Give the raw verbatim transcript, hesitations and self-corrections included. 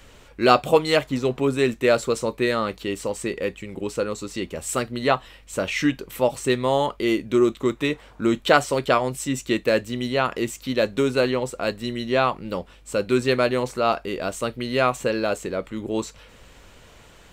La première qu'ils ont posée, le T A soixante et un, qui est censé être une grosse alliance aussi et qui a cinq milliards, ça chute forcément. Et de l'autre côté, le K cent quarante-six qui était à dix milliards, est-ce qu'il a deux alliances à dix milliards? Non, sa deuxième alliance là est à cinq milliards, celle-là c'est la plus grosse.